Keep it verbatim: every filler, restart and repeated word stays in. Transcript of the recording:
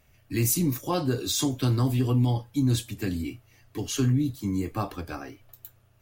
Les cimes froides sont un environnement inhospitalier pour celui qui n'y est pas préparé.